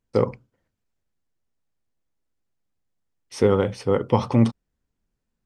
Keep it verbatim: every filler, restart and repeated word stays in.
Ça va. C'est vrai, c'est vrai. Par contre,